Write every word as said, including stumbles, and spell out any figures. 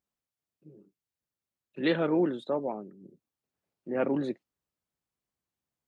ليها rules طبعًا، ليها rules